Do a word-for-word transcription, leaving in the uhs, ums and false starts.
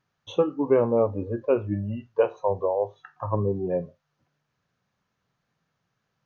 Seul gouverneur des États-Unis d'ascendance arménienne.